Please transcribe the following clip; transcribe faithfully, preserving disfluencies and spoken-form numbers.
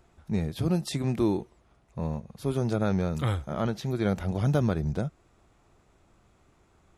네, 저는 지금도 어, 소주 한잔하면 네. 아는 친구들이랑 당구 한단 말입니다.